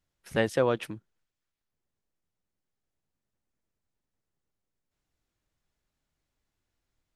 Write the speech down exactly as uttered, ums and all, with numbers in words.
Esse é ótimo.